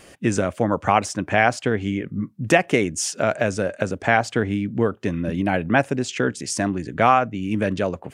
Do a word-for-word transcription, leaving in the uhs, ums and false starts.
is a former Protestant pastor. He decades uh, as a as a pastor, he worked in the United Methodist Church, the Assemblies of God, the Evangelical